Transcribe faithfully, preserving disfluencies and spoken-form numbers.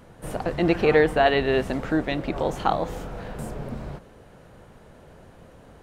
Indicators that it is improving people's health.